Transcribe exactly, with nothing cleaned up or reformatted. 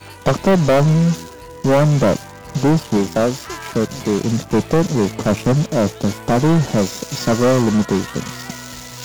Doctor Bong warned that these results should be interpreted with caution as the study has several limitations.